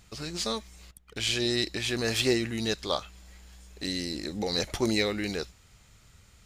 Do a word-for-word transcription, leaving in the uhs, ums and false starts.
Par exemple, j'ai j'ai mes vieilles lunettes là. Et bon, mes premières lunettes.